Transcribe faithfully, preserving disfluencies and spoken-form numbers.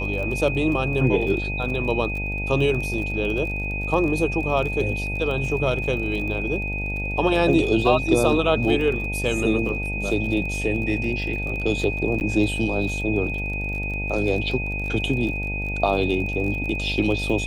ya. Mesela benim annem babam, annem baban tanıyorum sizinkileri de. Kanka mesela çok harika, evet. İkisi de bence çok harika ebeveynlerdi. Ama yani kanka, bazı insanlara hak veriyorum sevmeme konusunda. Senin, de, senin dediğin şey kanka özellikle ben Zeysun'un ailesini gördüm. Kanka yani çok kötü bir aileydi yani yetiştirme açısından